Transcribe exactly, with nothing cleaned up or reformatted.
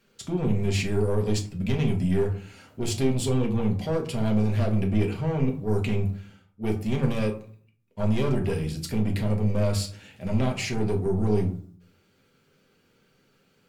schooling this year, or at least at the beginning of the year, with students only going part-time and then having to be at home working with the internet on the other days. It's going to be kind of a mess, and I'm not sure that we're really